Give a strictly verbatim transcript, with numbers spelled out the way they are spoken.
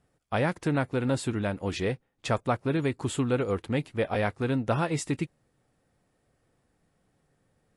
Ayak tırnaklarına sürülen oje, çatlakları ve kusurları örtmek ve ayakların daha estetik